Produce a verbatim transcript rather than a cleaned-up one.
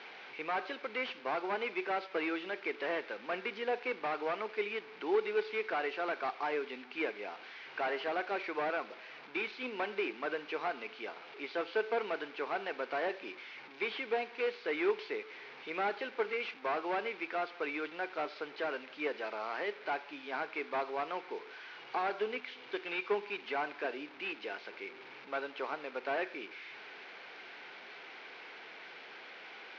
हिमाचल प्रदेश बागवानी विकास परियोजना के तहत मंडी जिला के बागवानों के लिए दो दिवसीय कार्यशाला का आयोजन किया गया। कार्यशाला का शुभारंभ डीसी मंडी मदन चौहान ने किया। इस अवसर पर मदन चौहान ने बताया कि विश्व बैंक के सहयोग से हिमाचल प्रदेश बागवानी विकास परियोजना का संचालन किया जा रहा है ताकि यहाँ के बागवानों को आधुनिक तकनीकों की जानकारी दी जा सके। मदन चौहान ने बताया कि